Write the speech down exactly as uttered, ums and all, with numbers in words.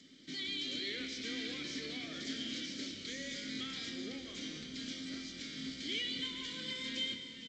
you're still what you are. You're just a big mouth woman. You know